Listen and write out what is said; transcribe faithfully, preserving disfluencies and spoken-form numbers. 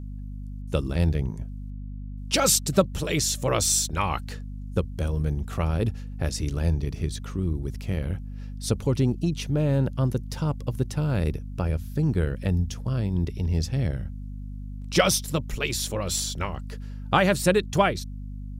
The landing. "Just the place for a Snark," the bellman cried as he landed his crew with care, supporting each man on the top of the tide by a finger entwined in his hair. "Just the place for a Snark. I have said it twice.